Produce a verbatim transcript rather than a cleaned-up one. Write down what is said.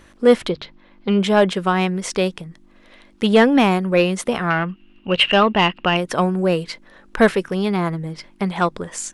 Lift it, and judge if I am mistaken." The young man raised the arm, which fell back by its own weight, perfectly inanimate and helpless.